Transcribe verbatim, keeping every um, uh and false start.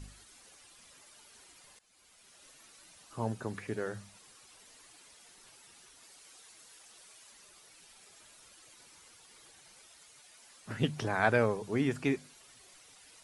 Home computer. Uy, claro. Uy, es que